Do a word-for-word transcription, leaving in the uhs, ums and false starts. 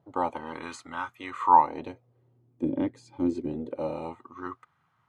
brother is Matthew Freud, the ex-husband of Rup.